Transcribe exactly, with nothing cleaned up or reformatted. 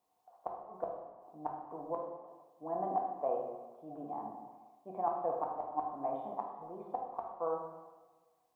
The work, Women of Faith, T B N. You can also find that more information at lisa harper